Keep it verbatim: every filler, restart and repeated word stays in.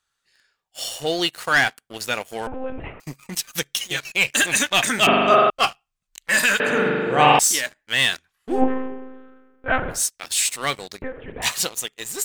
Holy crap, was that a horrible one? The Ross. Yeah, man. That was a struggle to get through that. So I was like, is this